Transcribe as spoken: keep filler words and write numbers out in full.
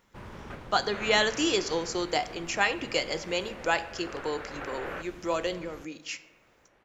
But the reality is also that in trying to get as many bright capable people you broaden your reach